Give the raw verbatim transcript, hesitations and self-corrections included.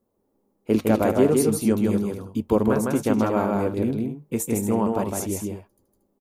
El caballero sintió miedo, y por más que llamaba a Merlín, este no aparecía.